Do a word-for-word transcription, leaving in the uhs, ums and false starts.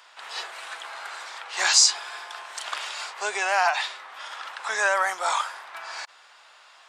Yes. Look at that. Look at that rainbow.